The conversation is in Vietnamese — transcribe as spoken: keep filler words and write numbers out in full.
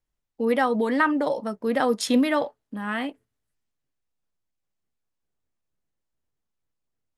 Cúi đầu bốn mươi lăm độ và cúi đầu chín mươi độ. Đấy.